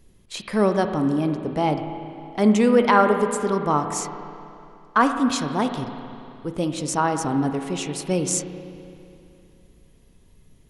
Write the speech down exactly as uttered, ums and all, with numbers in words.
She curled up on the end of the bed and drew it out of its little box. "I think she'll like it," with anxious eyes on Mother Fisher's face.